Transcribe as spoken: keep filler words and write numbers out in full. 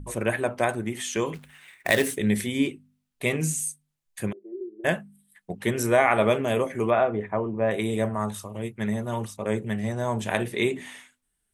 في الرحله بتاعته دي في الشغل عرف ان في كنز في مكان ما، والكنز ده على بال ما يروح له بقى بيحاول بقى ايه يجمع الخرايط من هنا والخرايط من هنا ومش عارف ايه.